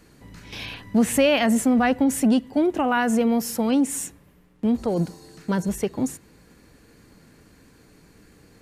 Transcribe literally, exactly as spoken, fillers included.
Você, às vezes, não vai conseguir controlar as emoções num todo, mas você consegue.